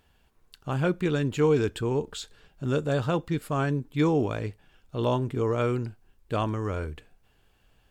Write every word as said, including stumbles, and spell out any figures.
I hope you'll enjoy the talks and that they'll help you find your way along your own Dharma road.